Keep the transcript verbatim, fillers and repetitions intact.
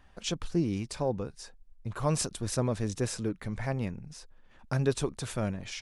Such a plea Talbot, in concert with some of his dissolute companions, undertook to furnish.